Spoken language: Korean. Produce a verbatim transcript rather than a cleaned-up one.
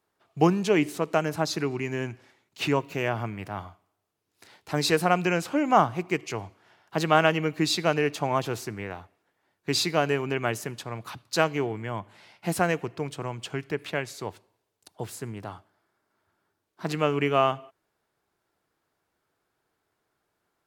먼저 있었다는 사실을 우리는 기억해야 합니다. 당시의 사람들은 설마 했겠죠. 하지만 하나님은 그 시간을 정하셨습니다. 그 시간에 오늘 말씀처럼 갑자기 오며 해산의 고통처럼 절대 피할 수 없, 없습니다. 하지만 우리가